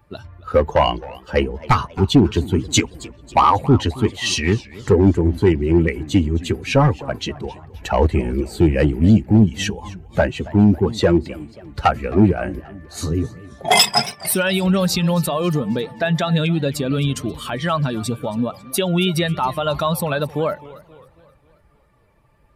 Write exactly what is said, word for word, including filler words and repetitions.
了。何况还有大不敬之罪九，跋扈之罪十，种种罪名累计有九十二款之多。朝廷虽然有议功一说，但是功过相抵，他仍然死有。虽然雍正心中早有准备，但张廷玉的结论一出，还是让他有些慌乱，竟无意间打翻了刚送来的普洱。